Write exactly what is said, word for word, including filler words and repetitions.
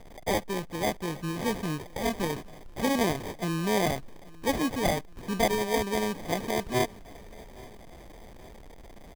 apples to rappers, musicians, authors, journalists, and more. Listen to our Peabody Award-winning Spotlight Pop.